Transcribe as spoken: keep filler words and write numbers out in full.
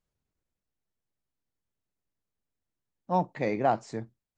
Ok, grazie.